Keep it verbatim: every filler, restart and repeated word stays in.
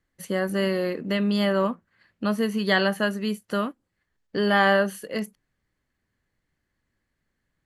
decías de, de miedo, no sé si ya las has visto, las